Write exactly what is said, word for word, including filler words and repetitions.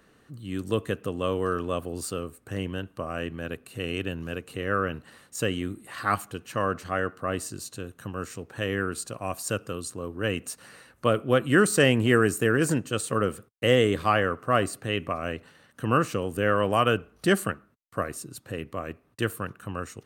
You look at the lower levels of payment by Medicaid and Medicare and say you have to charge higher prices to commercial payers to offset those low rates. But what you're saying here is there isn't just sort of a higher price paid by commercial. There are a lot of different prices paid by different commercial